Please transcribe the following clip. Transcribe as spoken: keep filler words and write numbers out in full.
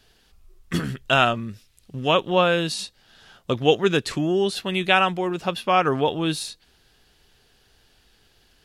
um, what was like? What were the tools when you got on board with HubSpot, or what was?